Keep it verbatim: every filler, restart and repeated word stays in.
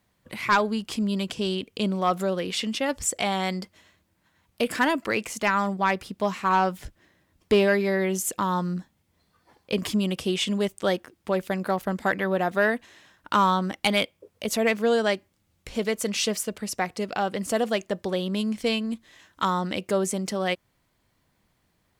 how we communicate in love relationships, and it kind of breaks down why people have barriers um, in communication with like boyfriend, girlfriend, partner, whatever. Um, and it, it sort of really like pivots and shifts the perspective of, instead of like the blaming thing, um, it goes into like,